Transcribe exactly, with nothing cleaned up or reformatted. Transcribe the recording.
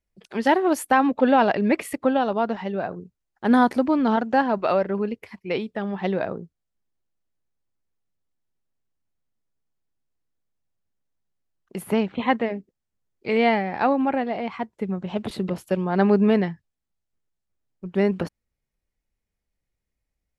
مش عارفة، بس طعمه كله على الميكس كله على بعضه حلو قوي. انا هطلبه النهارده، هبقى اوريهولك، هتلاقيه طعمه حلو قوي. ازاي في حد؟ يا اول مرة الاقي حد ما بيحبش البسطرمة، انا مدمنة، مدمنة بس.